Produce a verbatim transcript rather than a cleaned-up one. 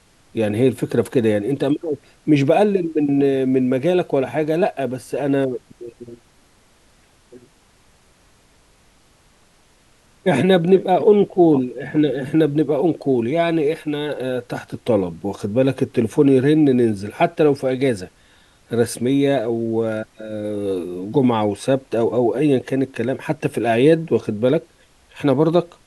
يعني هي الفكره في كده، يعني انت مش بقلل من من مجالك ولا حاجه، لا بس انا، احنا بنبقى اون كول، احنا احنا بنبقى اون كول، يعني احنا آه، تحت الطلب، واخد بالك، التليفون يرن ننزل حتى لو في اجازه رسميه، او آه، جمعه وسبت او او ايا كان الكلام، حتى في الاعياد، واخد بالك، احنا برضك